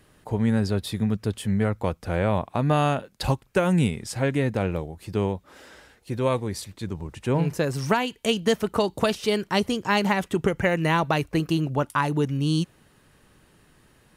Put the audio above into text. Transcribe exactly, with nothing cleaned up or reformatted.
고민해서 지금부터 준비할 것 같아요. 아마 적당히 살게 해달라고 기도 기도하고 있을지도 모르죠. It says, write a difficult question. I think I'd have to prepare now by thinking what I would need.